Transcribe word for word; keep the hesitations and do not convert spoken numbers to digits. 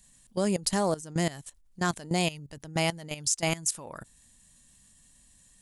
William Tell is a myth, not the name, but the man the name stands for.